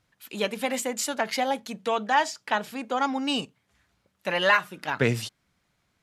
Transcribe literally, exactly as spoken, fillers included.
Γιατί φέρεστε έτσι στο ταξί, αλλά κοιτώντας καρφί τώρα μουνί. Τρελάθηκα. Παιδιά.